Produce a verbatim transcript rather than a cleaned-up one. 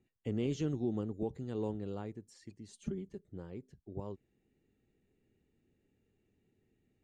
An Asian woman walking along a lighted city street at night while